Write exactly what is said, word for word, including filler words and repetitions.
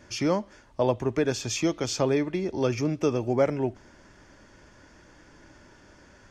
a la propera sessió que celebri la Junta de Govern local.